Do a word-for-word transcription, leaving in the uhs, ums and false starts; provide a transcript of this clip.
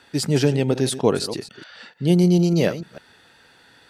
Ты снижением этой скорости. Не-не-не-не-не.